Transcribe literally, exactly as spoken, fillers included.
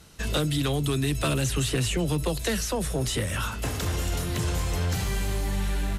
Un bilan donné par l'association Reporters sans frontières.